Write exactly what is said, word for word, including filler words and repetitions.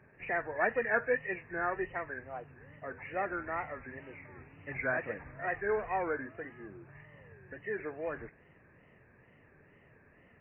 example, like when Epic is now becoming like a juggernaut of the industry. Exactly. Like, like they were already pretty huge. But Gears of War just